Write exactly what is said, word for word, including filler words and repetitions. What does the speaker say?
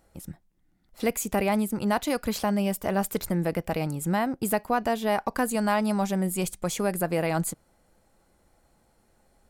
Fleksitarianizm inaczej określany jest elastycznym wegetarianizmem i zakłada, że okazjonalnie możemy zjeść posiłek zawierający